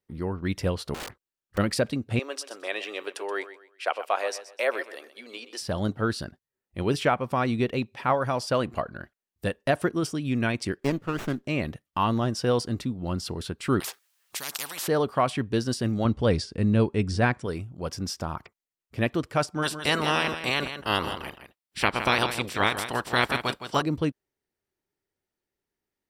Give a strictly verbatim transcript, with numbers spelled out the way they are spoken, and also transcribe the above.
your retail store. From accepting payments to managing inventory, Shopify has everything you need to sell in person. And with Shopify, you get a powerhouse selling partner that effortlessly unites your in-person and online sales into one source of truth. Track every sale across your business in one place and know exactly what's in stock. Connect with customers inline and online. Shopify helps you drive store traffic with plug-and-play